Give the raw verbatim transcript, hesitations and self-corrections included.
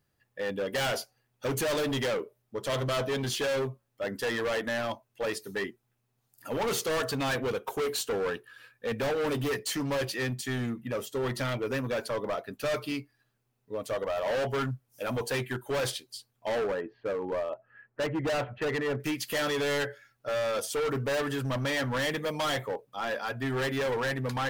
And, uh, guys, Hotel Indigo. We'll talk about it at the end of the show, but I can tell you right now, place to be. I want to start tonight with a quick story and don't want to get too much into, you know, story time, but then we've got to talk about Kentucky. We're going to talk about Auburn, and I'm going to take your questions always. So uh, thank you guys for checking in. Peach County there. Uh, Sorted Beverages, my man Randy McMichael. I, I do radio with Randy McMichael